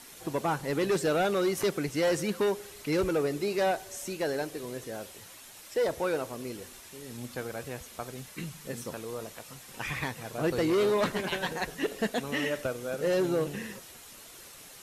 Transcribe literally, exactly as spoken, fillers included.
Tu papá, Evelio Serrano, dice: felicidades, hijo, que Dios me lo bendiga, siga adelante con ese arte. Sí, hay apoyo en la familia. Sí, muchas gracias, padre. Eso. Un saludo a la casa. Ahorita llego. No me voy a tardar. Eso.